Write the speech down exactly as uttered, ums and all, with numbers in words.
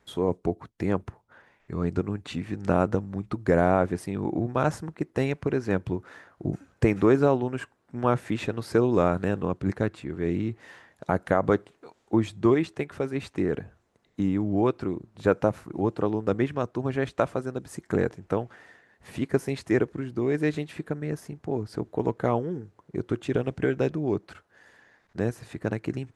Só há pouco tempo, eu ainda não tive nada muito grave, assim, o, o máximo que tem é, por exemplo, o- tem dois alunos com uma ficha no celular, né, no aplicativo, e aí acaba, os dois têm que fazer esteira, e o outro já tá, o outro aluno da mesma turma já está fazendo a bicicleta, então fica sem esteira para os dois e a gente fica meio assim, pô, se eu colocar um, eu tô tirando a prioridade do outro, né, você fica naquele